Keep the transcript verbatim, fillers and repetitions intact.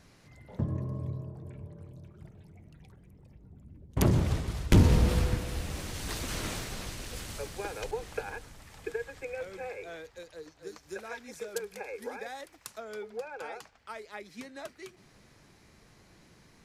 Well, what's that? Is everything okay? Um, uh, uh, uh, the, the, the line is um, okay, really right? bad. Um, I, I, I hear nothing.